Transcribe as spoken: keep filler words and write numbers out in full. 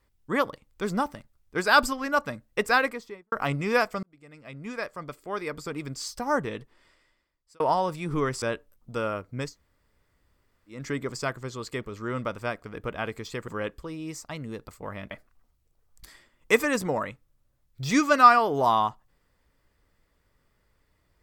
Really. There's nothing. There's absolutely nothing. It's Atticus Shaver. I knew that from the beginning. I knew that from before the episode even started. So all of you who are set, the mis- the intrigue of a sacrificial escape was ruined by the fact that they put Atticus Shaver over it. Please, I knew it beforehand. If it is Maury, juvenile law